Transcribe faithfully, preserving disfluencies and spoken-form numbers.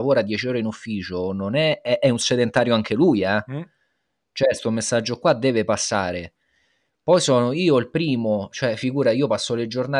lavora dieci ore in ufficio non è, è, è un sedentario anche lui, eh? Mm. Cioè sto messaggio qua deve passare. Poi sono io il primo, cioè figura, io passo le giornate